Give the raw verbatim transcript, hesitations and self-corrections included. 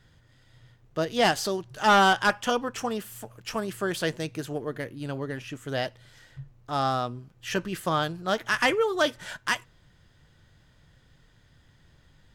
But yeah, so uh, October twenty-first, I think, is what we're gonna, you know, we're gonna shoot for that. Um, should be fun. Like I, I really like I.